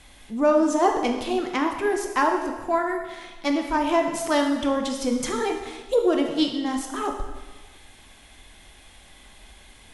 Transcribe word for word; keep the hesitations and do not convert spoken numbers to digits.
rose up and came after us out of the corner, and if I hadn't slammed the door just in time, he would have eaten us up.